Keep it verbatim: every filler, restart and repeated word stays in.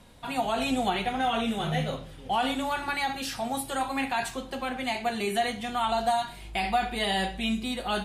আপনি all in one, এটা মানে অল ইন ওয়ান, তাই তো? অল ইন ওয়ান মানে আপনি সমস্ত রকমের কাজ করতে পারবেন, একবার লেজারের জন্য আলাদা, একবার প্রিন্টির